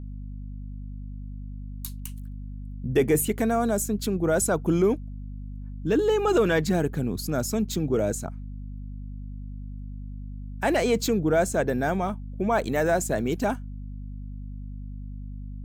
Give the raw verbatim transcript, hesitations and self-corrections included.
Da gaske Kanawa na son cin gurasa kullum? Lallai mazauna jihar Kano suna son cin gurasa. Ana iya cin gurasa da nama kuma ina za a same ta?